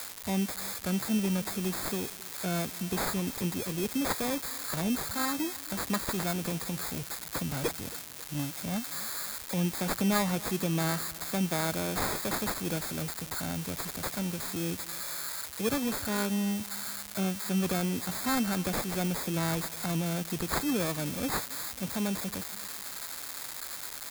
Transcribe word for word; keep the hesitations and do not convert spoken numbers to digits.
Und dann können wir natürlich so äh, ein bisschen in die Erlebniswelt reinfragen, was macht Susanne denn konkret zum Beispiel? Ja? Und was genau hat sie gemacht? Wann war das? Was hast du da vielleicht getan? Wie hat sich das angefühlt? Oder wir fragen, äh, wenn wir dann erfahren haben, dass Susanne vielleicht eine gute Zuhörerin ist, dann kann man vielleicht